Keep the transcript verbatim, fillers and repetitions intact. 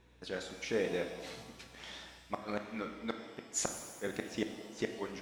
cioè succede, ma non, non, non pensate perché sia, sia congiunto.